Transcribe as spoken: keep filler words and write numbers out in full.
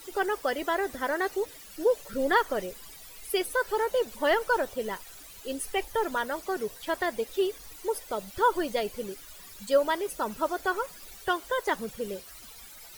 କନ କରିବାର ଧାରଣାକୁ ମୁଁ ଘୃଣା କରେ। ଶେଷ ଥରଟି ଭୟଙ୍କର ଥିଲା। ଇନ୍ସପେକ୍ଟର ମାନଙ୍କ ରୁକ୍ଷତା ଦେଖି ମୁଁ ସ୍ତବ୍ଧ ହୋଇଯାଇଥିଲି, ଯେଉଁମାନେ ସମ୍ଭବତଃ ଟଙ୍କା ଚାହୁଁଥିଲେ।